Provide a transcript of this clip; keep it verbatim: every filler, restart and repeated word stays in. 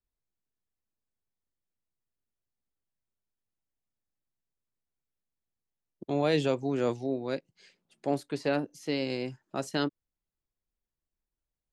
Ouais, j'avoue, j'avoue, ouais. Je pense que c'est c'est assez